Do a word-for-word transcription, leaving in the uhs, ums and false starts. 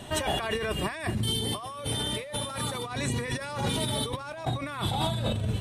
कार्यरत हैं और एक बार चौवालीस भेजा, दोबारा पुनः